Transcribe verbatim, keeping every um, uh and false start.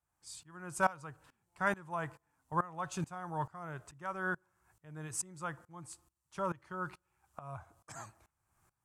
You ever notice that? It's like kind of like around election time, we're all kind of together, and then it seems like once Charlie Kirk uh,